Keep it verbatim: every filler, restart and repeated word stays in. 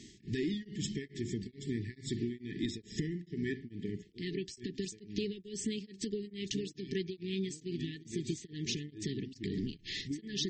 The E U perspective for Bosnia and Herzegovina is a firm commitment of Evropska perspektiva Bosne i Hercegovine je čvrsto opredjeljenje svih dvadeset sedam članica Evropske unije. Sa naše